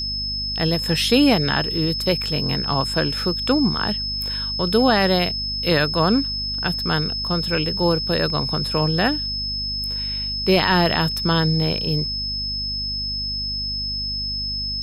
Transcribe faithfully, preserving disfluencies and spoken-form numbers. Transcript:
eller försenar utvecklingen av följdsjukdomar. Och då är det ögon, att man kontroll- går på ögonkontroller. Det är att man inte